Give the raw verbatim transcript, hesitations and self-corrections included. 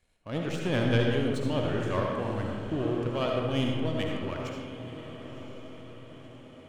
I understand that you and some others are forming a pool to buy the Wayne Fleming collection.